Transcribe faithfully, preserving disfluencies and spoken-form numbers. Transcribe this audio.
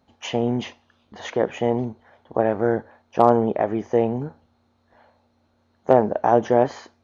change description to whatever, John Me Everything. Then the address